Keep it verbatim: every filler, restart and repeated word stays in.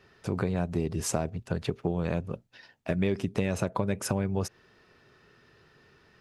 tu ganhar deles, sabe? Então, tipo, é, é meio que tem essa conexão emocional.